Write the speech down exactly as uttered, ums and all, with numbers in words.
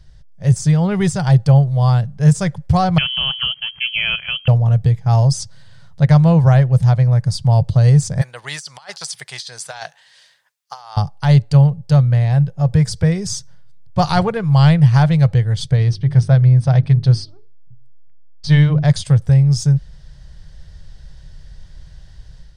It's the only reason I don't want, it's like probably my, don't want a big house. Like I'm all right with having like a small place. And the reason, my justification is that uh, I don't demand a big space, but I wouldn't mind having a bigger space because that means I can just do extra things. And